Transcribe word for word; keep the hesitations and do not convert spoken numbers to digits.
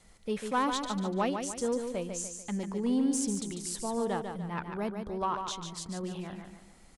They flashed on the white, still face, and the gleams seemed to be swallowed up in that red blotch in the snowy hair.